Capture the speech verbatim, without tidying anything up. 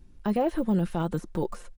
I gave her one of Father's books.